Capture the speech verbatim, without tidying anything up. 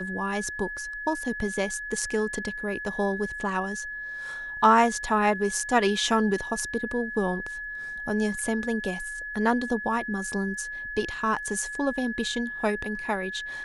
of wise books also possessed the skill to decorate the hall with flowers. Eyes tired with study shone with hospitable warmth on the assembling guests, and under the white muslins beat hearts as full of ambition, hope, and courage